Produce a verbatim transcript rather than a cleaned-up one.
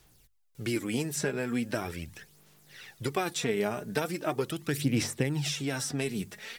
Biruințele lui David. După aceea, David a bătut pe filisteni și i-a smerit